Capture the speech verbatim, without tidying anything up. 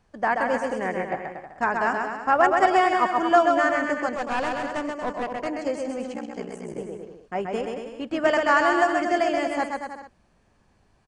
దాటవేస్తున్నాడట. కాగా పవన్ కళ్యాణ్ అప్పుల్లో ఉన్నానంటూ కొంతకాలం క్రితం ఓ ప్రకటన చేసిన విషయం తెలిసింది. అయితే ఇటీవల కాలంలో విడుదలైన